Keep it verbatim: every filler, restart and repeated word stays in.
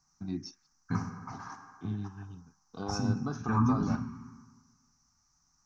Unidos. E, eh, Sim, mas pronto, realmente. olha.